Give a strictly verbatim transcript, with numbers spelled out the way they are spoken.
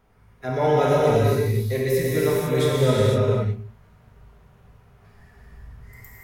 Among other things, a discipline of machine learning